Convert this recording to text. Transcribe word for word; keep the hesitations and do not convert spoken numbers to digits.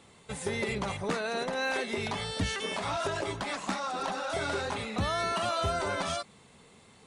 فين أحوالي